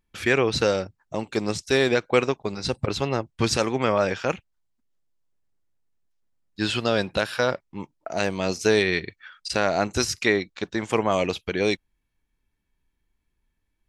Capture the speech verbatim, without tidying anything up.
Prefiero, o sea, aunque no esté de acuerdo con esa persona, pues algo me va a dejar. Y eso es una ventaja, mm, además de, o sea, antes que, que te informaba los periódicos,